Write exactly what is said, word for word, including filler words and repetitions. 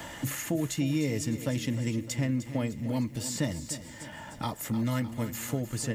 forty years, inflation hitting ten point one percent, up from nine point four percent